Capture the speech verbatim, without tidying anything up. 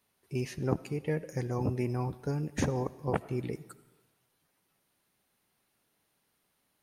is located along the northern shore of the lake.